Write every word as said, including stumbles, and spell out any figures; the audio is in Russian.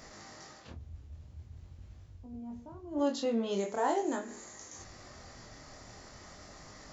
у меня самый лучший в мире правильно